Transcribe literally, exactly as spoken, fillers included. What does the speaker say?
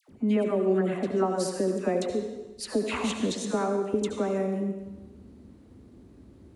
Never a woman had loved so devoted, so passionate as thou, Peter Wyoming.